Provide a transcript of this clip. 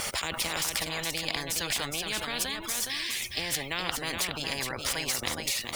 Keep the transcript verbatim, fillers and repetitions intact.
podcast community and social media presence is not meant to be a replacement